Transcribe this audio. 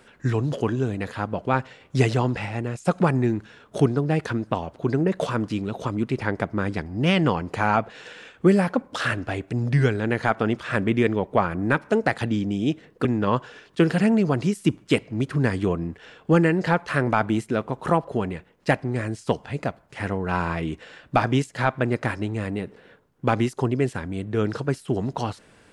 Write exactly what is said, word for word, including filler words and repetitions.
ล้นพ้นเลยนะครับบอกว่าอย่ายอมแพ้นะสักวันหนึ่งคุณต้องได้คำตอบคุณต้องได้ความจริงและความยุติธรรมกลับมาอย่างแน่นอนครับเวลาก็ผ่านไปเป็นเดือนแล้วนะครับตอนนี้ผ่านไปเดือนกว่าๆนับตั้งแต่คดีนี้กันเนาะจนกระทั่งในวันที่สิบเจ็ดมิถุนายนวันนั้นครับทางบาร์บิสแล้วก็ครอบครัวเนี่ยจัดงานศพให้กับแคโรไลน์บาร์บิสครับบรรยากาศในงานเนี่ยบาร์บิสคนที่เป็นสามีเดินเข้าไปสวมกอด